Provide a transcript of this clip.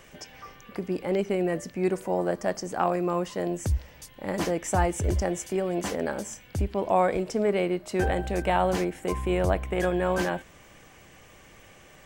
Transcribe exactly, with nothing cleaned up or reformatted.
It could be anything that's beautiful, that touches our emotions and excites intense feelings in us. People are intimidated to enter a gallery if they feel like they don't know enough.